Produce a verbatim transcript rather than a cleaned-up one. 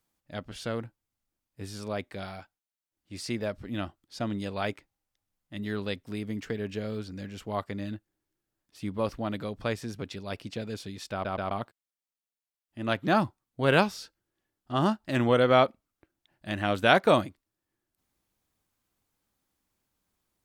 episode. This is like uh, you see that, you know, someone you like, and you're like leaving Trader Joe's and they're just walking in. So you both want to go places, but you like each other, so you stop, stop, talk. And like, no, what else? Uh-huh, and what about, and how's that going?